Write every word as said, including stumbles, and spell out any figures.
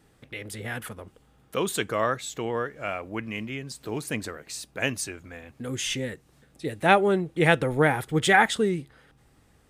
names he had for them. Those cigar store uh, wooden Indians, those things are expensive, man. No shit. So yeah, that one, you had the raft, which actually,